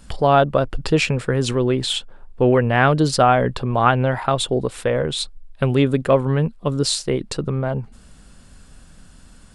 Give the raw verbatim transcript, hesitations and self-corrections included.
applied by petition for his release, but were now desired to mind their household affairs and leave the government of the state to the men.